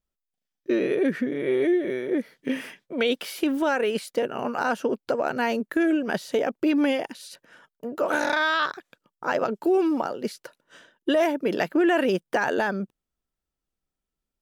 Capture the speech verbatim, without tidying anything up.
Miksi varisten on asuttava näin kylmässä ja pimeässä? Graak! Aivan kummallista. Lehmillä kyllä riittää lämpö.